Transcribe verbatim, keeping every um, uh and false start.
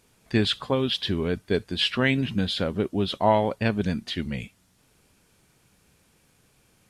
this close to it that the strangeness of it was all evident to me.